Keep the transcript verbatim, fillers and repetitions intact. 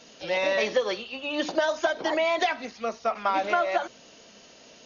Man. Hey, Zilla, you, you, you smell something, man? I definitely smell something out you here. Smell something?